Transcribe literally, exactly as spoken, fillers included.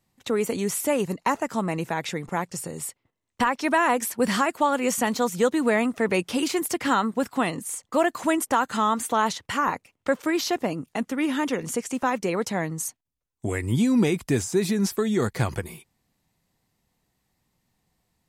factories that use safe and ethical manufacturing practices. Pack your bags with high-quality essentials you'll be wearing for vacations to come with Quince. Go to quince.com slash pack for free shipping and three sixty-five day returns. When you make decisions for your company,